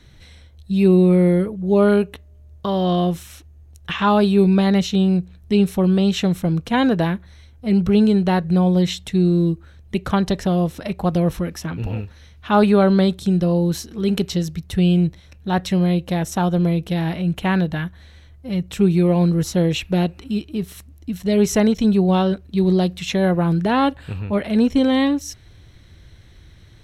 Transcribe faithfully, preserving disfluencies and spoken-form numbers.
your work of how you're managing the information from Canada and bringing that knowledge to the context of Ecuador, for example. Mm-hmm. How you are making those linkages between Latin America, South America, and Canada uh, through your own research. But if if there is anything you want, you would like to share around that, mm-hmm. or anything else?